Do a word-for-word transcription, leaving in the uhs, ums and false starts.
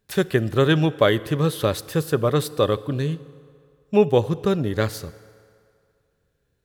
ସ୍ୱାସ୍ଥ୍ୟ କେନ୍ଦ୍ରରେ ମୁଁ ପାଇଥିବା ସ୍ୱାସ୍ଥ୍ୟ ସେବାର ସ୍ତରକୁ ନେଇ ମୁଁ ବହୁତ ନିରାଶ।